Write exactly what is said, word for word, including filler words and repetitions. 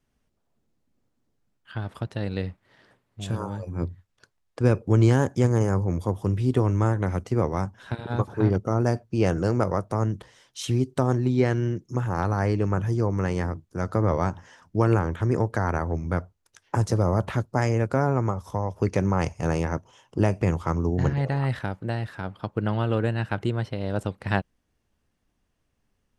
ครับเข้าใจเลยโอ้ใช่ยครับแต่แบบวันเนี้ยยังไงอะผมขอบคุณพี่โดนมากนะครับที่แบบว่าครับมาครับคุยแล้วก็แลกเปลี่ยนเรื่องแบบว่าตอนชีวิตตอนเรียนมหาลัยหรือมัธยมอะไรเงี้ยครับแล้วก็แบบว่าวันหลังถ้ามีโอกาสอะผมแบบอาจจะแบบว่าทักไปแล้วก็เรามาคอคุยกันใหม่อะไรเงี้ยครับแลกเปลี่ยนความรู้เหได้มือนเดิมได้ครับได้ครับขอบคุณน้องว่าโลด้วยนะครับที่มาแชร์ประสบการณ์